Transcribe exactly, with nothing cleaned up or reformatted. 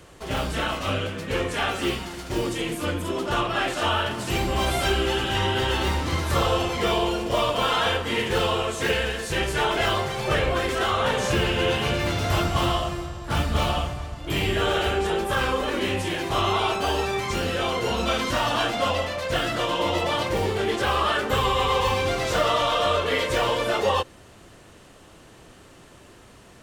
杨家恩，刘家进，父亲孙祖到白山，青龙寺，纵用我们的热血，写下了巍巍战士。看吧，看吧，敌人正在我们面前发抖，只要我们战斗，战斗啊，不断地战斗，胜利就在我。